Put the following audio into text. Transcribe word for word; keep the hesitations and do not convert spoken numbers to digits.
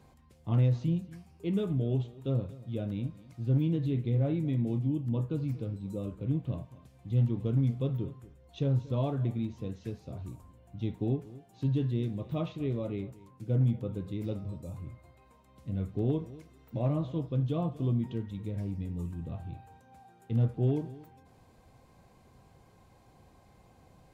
हाणे असीं इनरमोस्ट तह यानी ज़मीन जे गहराई में मौजूद मरकज़ी तह जी ॻाल्हि करियूं था, जंहिंजो गर्मी पद छह हज़ार डिग्री सेल्सियस आहे, जेको सिज जे मथाशिरे वारे गर्मी पद जे लॻभॻि आहे। इन कोर ॿारहं सौ पंजाह किलोमीटर जी गहराई में मौजूद आहे। इन कोर